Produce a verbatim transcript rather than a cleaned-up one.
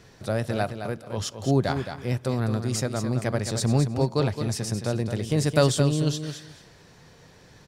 a través de la red oscura. Esto es una noticia también que apareció hace muy poco. La Agencia Central de Inteligencia de Estados Unidos